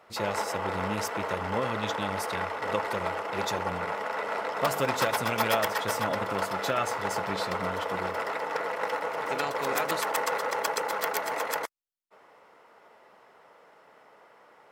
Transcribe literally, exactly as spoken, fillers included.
Čas sa budem dnes pýtať môjho dnešného hostia, doktora Richarda Mora. Pastor Richard, som veľmi rád, že si nám obetoval svoj čas, že si prišiel v nášho štúdiu. Je veľkou radosť.